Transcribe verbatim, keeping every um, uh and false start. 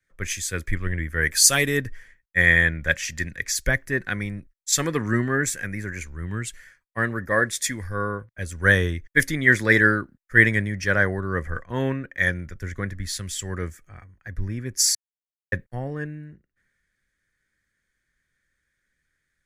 but she says people are going to be very excited and that she didn't expect it. I mean, some of the rumors, and these are just rumors, are in regards to her as Rey fifteen years later creating a new Jedi Order of her own, and that there's going to be some sort of, um, I believe it's Fallen...